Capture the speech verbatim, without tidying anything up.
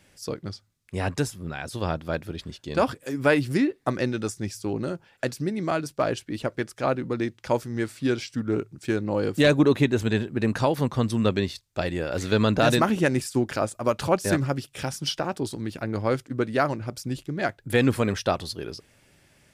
Zeugnis. Ja, das, naja, so weit würde ich nicht gehen. Doch, weil ich will am Ende das nicht so, ne? Als minimales Beispiel, ich habe jetzt gerade überlegt, kaufe mir vier Stühle, vier neue. Ja gut, okay, das mit, den, mit dem Kauf und Konsum, da bin ich bei dir. Also wenn man da Das mache ich ja nicht so krass, aber trotzdem ja. habe ich krassen Status um mich angehäuft über die Jahre und habe es nicht gemerkt. Wenn du von dem Status redest.